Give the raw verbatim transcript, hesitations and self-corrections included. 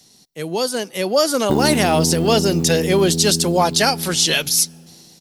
It wasn't. It wasn't a lighthouse. It wasn't. To, it was just to watch out for ships.